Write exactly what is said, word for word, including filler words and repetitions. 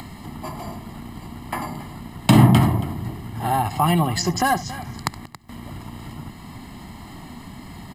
Ah, finally, success!